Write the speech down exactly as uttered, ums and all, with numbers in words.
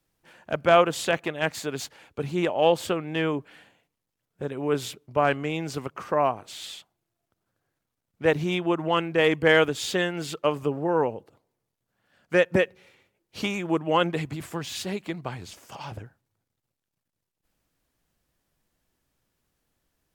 about a second Exodus, but he also knew that it was by means of a cross that he would one day bear the sins of the world, that, that he would one day be forsaken by his Father.